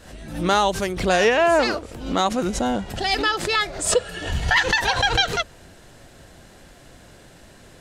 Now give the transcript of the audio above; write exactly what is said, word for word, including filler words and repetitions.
Mouth and Claire, yeah. South. Mouth of the South. Claire Mouth Yanks.